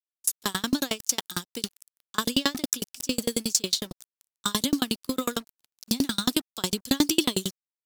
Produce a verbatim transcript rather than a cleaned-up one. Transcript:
Spammer അയച്ച ആപ്പിൽ അറിയാതെ ക്ലിക്ക് ചെയ്തതിന് ശേഷം അരമണിക്കൂറോളം ഞാൻ ആകെ പരിഭ്രാന്തിയിലായിരുന്നു.